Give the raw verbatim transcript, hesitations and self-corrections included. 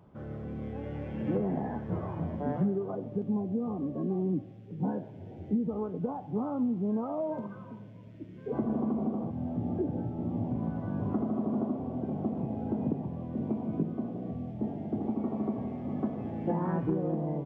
Yeah, you like took my drums. I mean, but you've already got drums, you know. Fabulous.